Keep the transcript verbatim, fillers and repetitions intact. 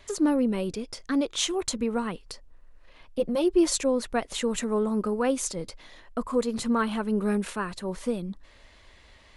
Missus Murray made it, and it's sure to be right. It may be a straw's breadth shorter or longer waisted, according to my having grown fat or thin.